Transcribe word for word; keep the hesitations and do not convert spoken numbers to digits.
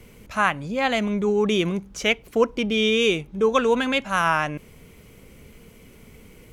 ผ่านเหี้ยอะไรมึงดูดิมึงเช็คฟุตดีๆดูก็รู้ว่าแม่งไม่ผ่าน